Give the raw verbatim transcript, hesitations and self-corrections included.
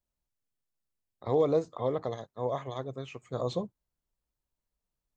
هو لازم هقول لك على حاجة، هو أحلى حاجة تشرب فيها قصب